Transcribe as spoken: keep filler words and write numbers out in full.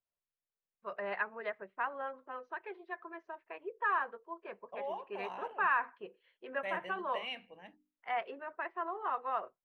É, a mulher foi falando, falando, só que a gente já começou a ficar irritado. Por quê? Porque a gente Oh, queria ir pro claro. parque. E meu pai Perdendo falou, tempo, né? é, e meu pai falou logo, ó.